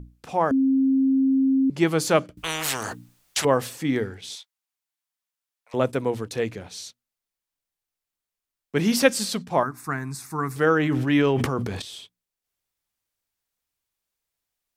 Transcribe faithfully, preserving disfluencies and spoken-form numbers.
part. Give us up over to our fears. Let them overtake us. But he sets us apart, friends, for a very real purpose.